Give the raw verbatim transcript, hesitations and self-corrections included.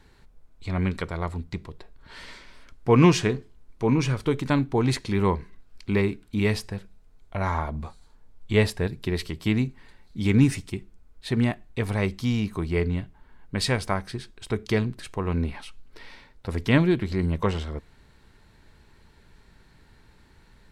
για να μην καταλάβουν τίποτε. Πονούσε, πονούσε αυτό και ήταν πολύ σκληρό, λέει η Έστερ Ραάμπ. Η Έστερ, κυρίες και κύριοι, γεννήθηκε σε μια εβραϊκή οικογένεια μεσαίας τάξης στο Κέλμ της Πολωνίας. Το Δεκέμβριο του χίλια εννιακόσια σαράντα